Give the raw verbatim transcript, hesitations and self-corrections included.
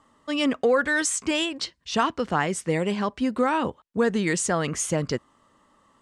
million orders stage? Shopify's there to help you grow. Whether you're selling scented